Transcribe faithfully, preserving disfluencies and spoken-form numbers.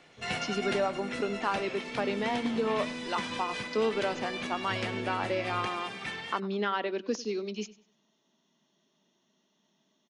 ci si poteva confrontare per fare meglio, l'ha fatto, però senza mai andare a, a minare. Per questo dico, mi dis-